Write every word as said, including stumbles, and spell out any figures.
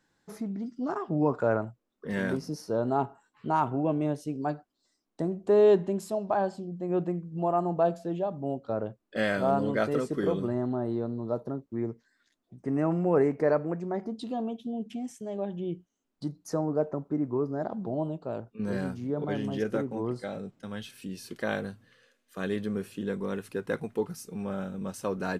fui brinco na rua, cara. É. Bem sincero, na, na rua mesmo, assim, mas tem que ter, tem que ser um bairro assim, tem, eu tenho que morar num bairro que seja bom, cara. É, pra num não lugar ter esse tranquilo. problema aí, num lugar tranquilo. Que nem eu morei, que era bom demais, que antigamente não tinha esse negócio de, de ser um lugar tão perigoso, não era bom, né, cara? Hoje em É, dia é mais, hoje em mais dia tá perigoso. complicado, tá mais difícil. Cara, falei de meu filho agora, fiquei até com um pouco uma, uma saudade